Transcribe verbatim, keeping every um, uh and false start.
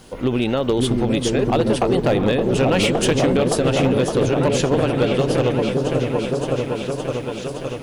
Lublina do usług publicznych, ale też pamiętajmy, że nasi przedsiębiorcy, nasi inwestorzy potrzebować będą